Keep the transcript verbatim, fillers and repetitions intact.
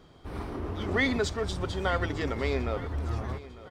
You reading the scriptures, but you're not really getting the meaning of it.